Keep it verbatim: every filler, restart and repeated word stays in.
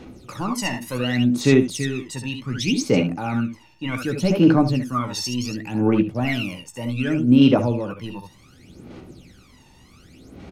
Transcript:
content for them to, to, to be producing. Um, you know, if you're taking content from overseas and, and replaying it, then you don't need a whole lot of people